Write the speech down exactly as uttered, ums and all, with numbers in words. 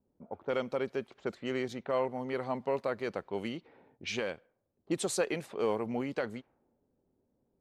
o kterém tady teď před chvílí říkal Mojmír Hampl, tak je takový, že ti, co se informují, tak ví,